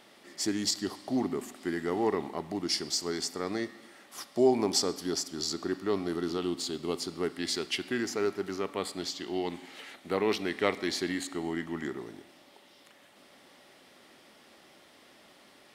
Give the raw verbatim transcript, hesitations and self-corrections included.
сирийских курдов к переговорам о будущем своей страны в полном соответствии с закрепленной в резолюции двадцать два пятьдесят четыре Совета Безопасности ООН дорожной картой сирийского урегулирования.